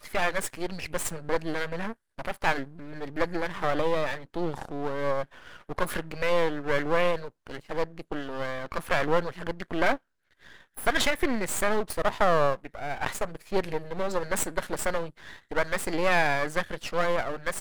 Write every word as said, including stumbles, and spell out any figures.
في على ناس كتير مش بس من البلاد اللي انا منها، اتعرفت على من البلاد اللي انا حواليا، يعني طوخ و... وكفر الجمال وعلوان والحاجات دي كل كفر علوان والحاجات دي كلها. فانا شايف ان الثانوي بصراحه بيبقى احسن بكتير، لان معظم الناس اللي داخله ثانوي تبقى الناس اللي هي ذاكرت شويه، او الناس